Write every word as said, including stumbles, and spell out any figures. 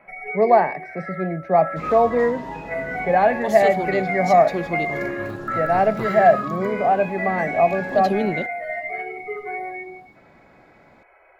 Relax. This is when you drop your shoulders, get out of your head, get into your heart. Get out of your head, move out of your mind. All those thoughts.